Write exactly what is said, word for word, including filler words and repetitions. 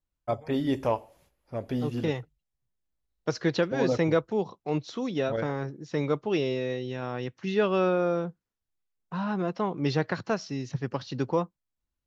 Un pays-État. C'est un pays-ville. Ok. Parce que tu as vu, Monaco. Singapour, en dessous, il y a, Ouais. enfin, Singapour, il y a, il y a, il y a plusieurs. euh, Ah, mais attends, mais Jakarta, c'est, ça fait partie de quoi?